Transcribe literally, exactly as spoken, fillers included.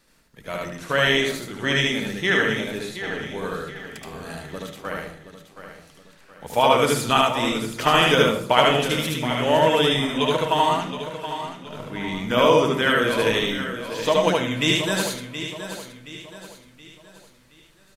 May God be praised through the reading and the hearing of his holy word. Amen. Let's pray. Well, Father, this is not the kind of Bible teaching we normally look upon. We know that there is a somewhat uniqueness